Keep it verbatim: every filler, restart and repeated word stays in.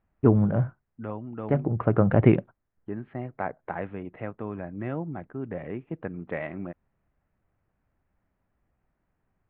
chung nữa, Đúng, chắc đúng. cũng phải cần cải thiện. Chính xác, tại tại vì theo tôi là nếu mà cứ để cái tình trạng mà